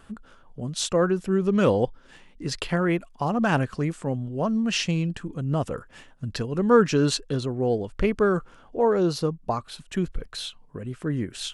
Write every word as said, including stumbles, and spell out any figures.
once started through the mill, is carried automatically from one machine to another until it emerges as a roll of paper or as a box of toothpicks, ready for use.